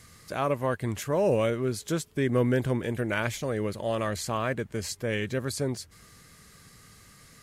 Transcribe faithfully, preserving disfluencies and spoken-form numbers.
out of our control. It was just the momentum internationally was on our side at this stage. Ever since